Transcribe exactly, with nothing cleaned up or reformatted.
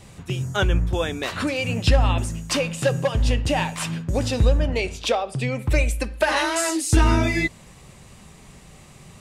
the unemployment. Creating jobs takes a bunch of tax, which eliminates jobs, dude. Face the facts. I'm sorry.